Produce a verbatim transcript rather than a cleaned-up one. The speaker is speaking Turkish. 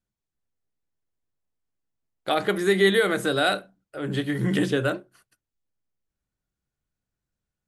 Kanka bize geliyor mesela önceki gün geceden.